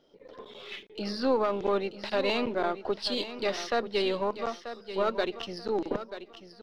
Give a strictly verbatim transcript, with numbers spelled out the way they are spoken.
izuba ngo ritarenga Kuki yasabye Yehova guhagarika izuba